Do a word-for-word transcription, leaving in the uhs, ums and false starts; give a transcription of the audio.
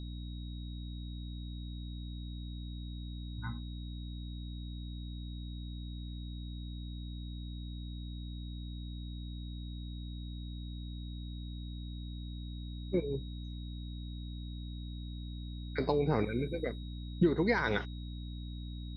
อืมแต่ตรงแถวนั้นมันก็แบบอยู่ทุกอย่างอ่ะ